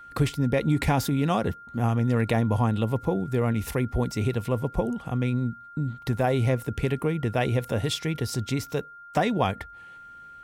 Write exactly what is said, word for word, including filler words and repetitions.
Question about Newcastle United. I mean, they're a game behind Liverpool. They're only three points ahead of Liverpool. I mean, do they have the pedigree? Do they have the history to suggest that they won't